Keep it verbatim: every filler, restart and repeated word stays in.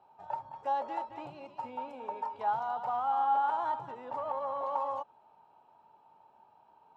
करती थी क्या बात वो।